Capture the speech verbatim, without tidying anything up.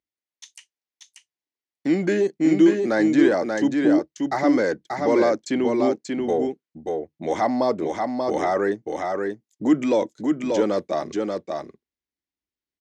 Ndị ndu Nigeria Nigeria tupu Ahmed Bola Tinubu Tinubu bụ Muhammadu Buhari Buhari Goodluck Goodluck Jonathan Jonathan